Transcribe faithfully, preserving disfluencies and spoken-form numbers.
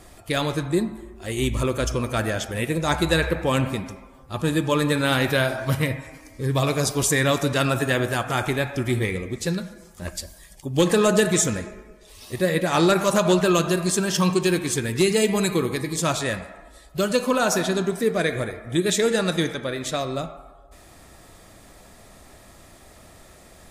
কিয়ামতের দিন এই ভালো কাজ কোনো কাজে আসবে না। এটা কিন্তু আকীদার একটা পয়েন্ট। কিন্তু আপনি যদি বলেন যে না এটা মানে ভালো কাজ করছে এরাও তো জান্নাতে যাবে, আপনার আকীদার ত্রুটি হয়ে গেল, বুঝছেন না? আচ্ছা, বলতে লজ্জার কিছু নেই, এটা এটা আল্লাহর কথা বলতে লজ্জার কিছু নেই, সংকোচেরও কিছু নেই। যে যাই মনে করুক, এতে কিছু আসে না। দরজা খোলা আছে, সে তো ঢুকতেই পারে ঘরে, ঢুকে সেও জান্নাতি হইতে পারে ইনশাআল্লাহ।